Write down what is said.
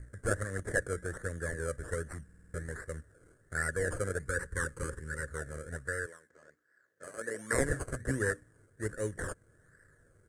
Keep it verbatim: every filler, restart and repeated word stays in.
Definitely check out those Film Jungle episodes. You missed them. Uh, they are some of the best podcasting that I've heard in a, in a very long time. Uh, they managed to do it without